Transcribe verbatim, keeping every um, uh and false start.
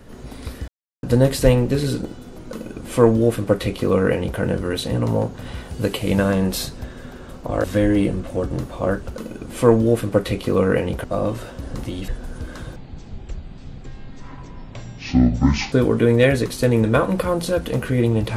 The next thing, this is for wolf in particular, any carnivorous animal, the canines are a very important part. For wolf in particular, any of the... So basically what we're doing there is extending the mountain concept and creating an entire